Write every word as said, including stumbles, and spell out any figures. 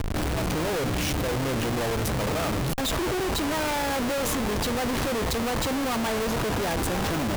Hoje, daí mergem la un restaurant. Aș cumpăra ceva deosebit, ceva diferit, ceva ce nu am mai văzut pe piață. Ce nume?